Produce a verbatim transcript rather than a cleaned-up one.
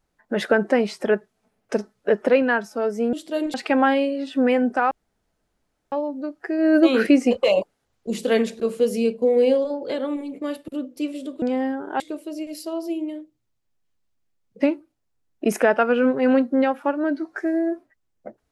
Mas quando tens tra- tra- a treinar sozinho, Os treinos, acho que é mais mental do que, do que sim, físico. até os treinos que eu fazia com ele eram muito mais produtivos do que os Tinha- que eu fazia sozinha. Sim. E se calhar estavas em muito melhor forma do que,